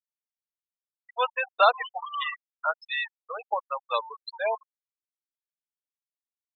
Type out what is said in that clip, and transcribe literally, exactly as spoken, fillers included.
Você sabe por que, às vezes, não encontramos amor no céu?